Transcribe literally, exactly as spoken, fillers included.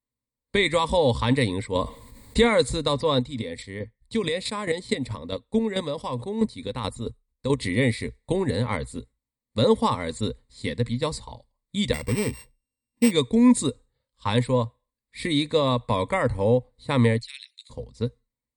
被抓后，韩振营说，第二次到作案地点时，就连杀人现场的工人文化宫几个大字都只认识工人二字，文化二字写得比较草，一点不认识。那个工字，韩说是一个宝盖头下面加两个口子，